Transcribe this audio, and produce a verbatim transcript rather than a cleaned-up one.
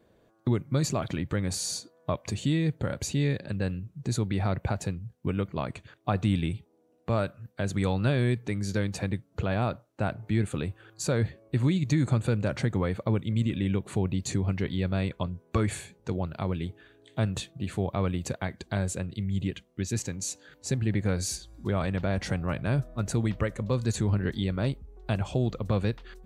It would most likely bring us up to here, perhaps here, and then this will be how the pattern would look like, ideally. But as we all know, things don't tend to play out that beautifully. So if we do confirm that trigger wave, I would immediately look for the two hundred E M A on both the one hourly and the four hourly to act as an immediate resistance, simply because we are in a bear trend right now. Until we break above the two hundred E M A and hold above it,